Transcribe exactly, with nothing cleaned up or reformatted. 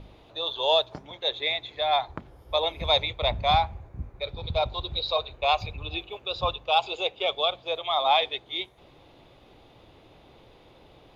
Deus ótimo, muita gente já falando que vai vir para cá. Quero convidar todo o pessoal de Cáceres, inclusive tinha um pessoal de Cáceres aqui agora, fizeram uma live aqui.